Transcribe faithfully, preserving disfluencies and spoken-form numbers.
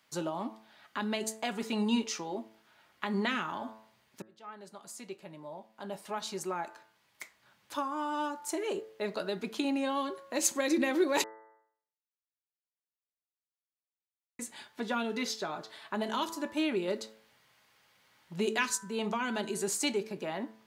along and makes everything neutral, and now the vagina's not acidic anymore and the thrush is like, party. They've got their bikini on, they're spreading everywhere. Vaginal discharge. And then after the period, the, the environment is acidic again,